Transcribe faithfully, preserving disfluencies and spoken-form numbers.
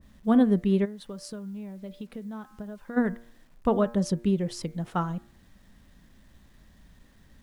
One of the beaters was so near that he could not but have heard, but what does a beater signify?